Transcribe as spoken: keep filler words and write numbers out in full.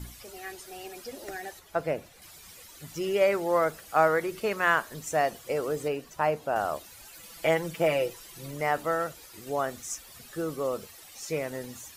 man's name and didn't learn it. Okay. D A Rourke already came out and said it was a typo. N K never once Googled Shannon's